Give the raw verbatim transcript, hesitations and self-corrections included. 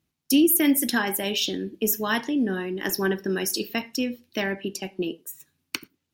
Desensitization is widely known as one of the most effective therapy techniques.